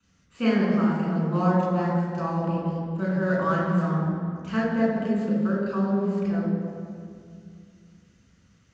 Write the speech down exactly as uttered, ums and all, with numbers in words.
Santa Claus had a large wax doll baby for her on his arm, tucked up against the fur collar of his coat.